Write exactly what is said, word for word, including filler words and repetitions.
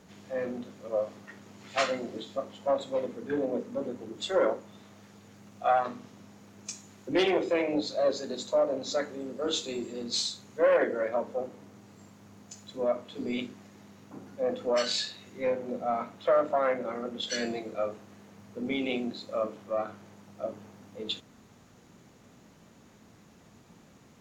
and uh, having responsibility for dealing with biblical material. Um, the meaning of things as it is taught in the secular university is very, very helpful to, uh, to me and to us in uh, clarifying our understanding of the meanings of, uh, of ancient